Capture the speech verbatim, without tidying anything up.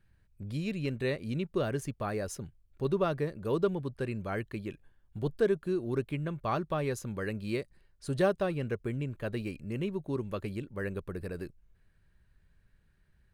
கீர் என்ற இனிப்பு அரிசி பாயாசம் பொதுவாக கௌதம புத்தரின் வாழ்க்கையில் புத்தருக்கு ஒரு கிண்ணம் பால் பாயாசம் வழங்கிய சுஜாதா என்ற பெண்ணின் கதையை நினைவுகூரும் வகையில் வழங்கப்படுகிறது.